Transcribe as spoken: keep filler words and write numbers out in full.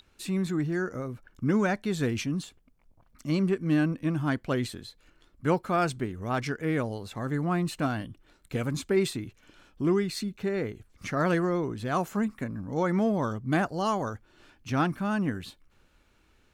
It seems we hear of new accusations aimed at men in high places. Bill Cosby, Roger Ailes, Harvey Weinstein, Kevin Spacey, Louis C K, Charlie Rose, Al Franken, Roy Moore, Matt Lauer, John Conyers.